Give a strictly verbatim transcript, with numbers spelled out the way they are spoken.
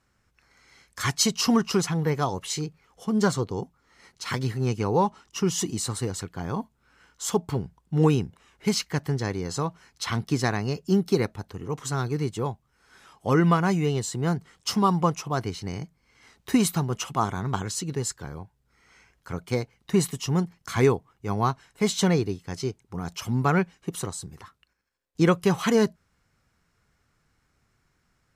같이 춤을 출 상대가 없이 혼자서도 자기 흥에 겨워 출 수 있어서였을까요? 소풍, 모임, 회식 같은 자리에서 장기자랑의 인기 레파토리로 부상하게 되죠. 얼마나 유행했으면 춤 한번 춰봐 대신에 트위스트 한번 춰봐라는 말을 쓰기도 했을까요? 그렇게 트위스트 춤은 가요, 영화, 패션에 이르기까지 문화 전반을 휩쓸었습니다. 이렇게 화려했